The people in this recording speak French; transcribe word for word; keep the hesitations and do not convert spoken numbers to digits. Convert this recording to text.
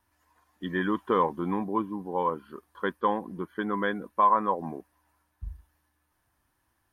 Il est l'auteur de nombreux ouvrages traitant de phénomènes paranormaux.